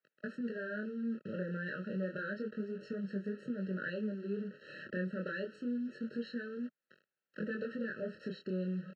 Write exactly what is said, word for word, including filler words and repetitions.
dran oder mal auch in der Warteposition zu sitzen und dem eigenen Leben beim Vorbeiziehen zuzuschauen und dann doch wieder aufzustehen